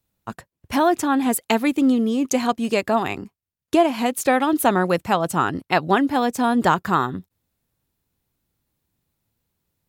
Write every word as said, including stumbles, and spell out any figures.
Peloton has everything you need to help you get going. Get a head start on summer with Peloton at one peloton dot com.